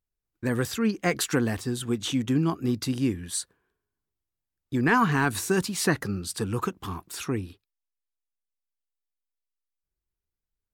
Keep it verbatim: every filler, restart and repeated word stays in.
There are three extra letters which you do not need to use. You now have thirty seconds to look at part three.